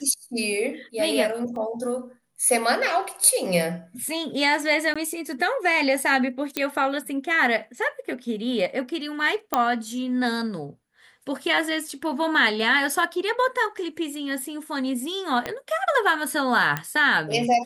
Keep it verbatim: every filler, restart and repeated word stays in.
assistir, e aí Amiga, era um encontro semanal que tinha. sim, e às vezes eu me sinto tão velha, sabe? Porque eu falo assim, cara, sabe o que eu queria? Eu queria um iPod Nano. Porque às vezes, tipo, eu vou malhar, eu só queria botar o clipezinho assim, o fonezinho, ó. Eu não quero levar meu celular, sabe?